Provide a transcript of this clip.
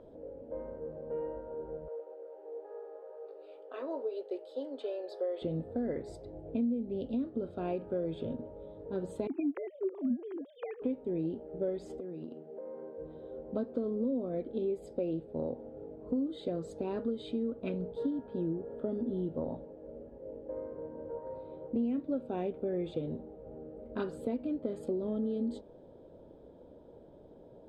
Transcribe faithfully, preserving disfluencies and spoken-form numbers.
I will read the King James Version first, and then the Amplified Version of Second chapter three, verse three. But the Lord is faithful, who shall establish you and keep you from evil. The Amplified Version of Second Thessalonians